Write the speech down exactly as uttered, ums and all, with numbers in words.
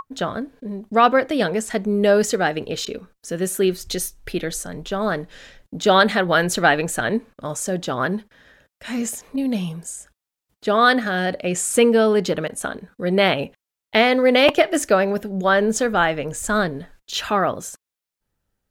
John. Robert, the youngest, had no surviving issue. So this leaves just Peter's son, John. John had one surviving son, also John. Guys, new names. John had a single legitimate son, Rene. And Rene kept this going with one surviving son, Charles.